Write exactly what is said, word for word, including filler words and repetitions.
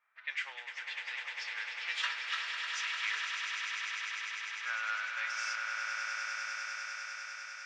controls that you take into your kitchen. See here, got a nice